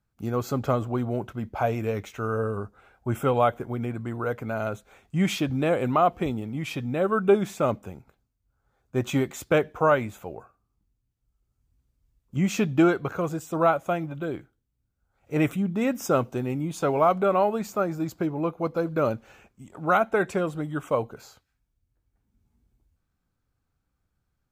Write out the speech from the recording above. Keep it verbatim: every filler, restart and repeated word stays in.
You know, sometimes we want to be paid extra, or we feel like that we need to be recognized. You should never, in my opinion, you should never do something that you expect praise for. You should do it because it's the right thing to do. And if you did something and you say, well, I've done all these things, these people, look what they've done. Right there tells me your focus.